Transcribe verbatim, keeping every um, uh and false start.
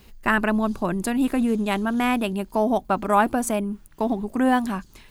การประมวลผลเจ้าหน้าที่ก็ยืนยันว่าแม่เด็กเนี่ยโกหกแบบร้อยเปอร์เซ็นต์โกหกทุกเรื่องค่ะ